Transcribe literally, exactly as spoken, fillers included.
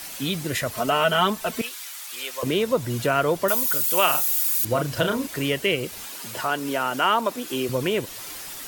ईदृशफलानाम् अपि एवमेव बीजारोपणं कृत्वा वर्धनं क्रियते, धान्यानामपि एवमेव।